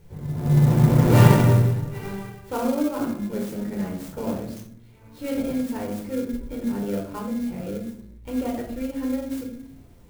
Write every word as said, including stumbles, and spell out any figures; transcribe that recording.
Follow along with synchronized scores, hear the inside scoop in audio commentaries, and get a three hundred